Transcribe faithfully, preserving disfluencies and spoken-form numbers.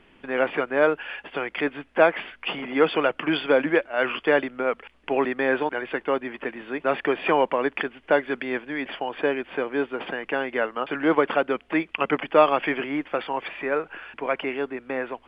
générationnel, c'est un crédit de taxe qu'il y a sur la plus-value ajoutée à l'immeuble pour les maisons dans les secteurs dévitalisés. Dans ce cas-ci, on va parler de crédit de taxe de bienvenue et de foncière et de services de cinq ans également. Celui-là va être adopté un peu plus tard en février de façon officielle pour acquérir des maisons.